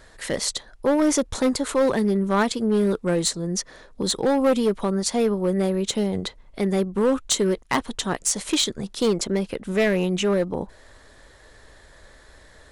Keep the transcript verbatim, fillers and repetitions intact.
Breakfast, always a plentiful and inviting meal at Roselands, was already upon the table when they returned, and they brought to it appetites sufficiently keen to make it very enjoyable.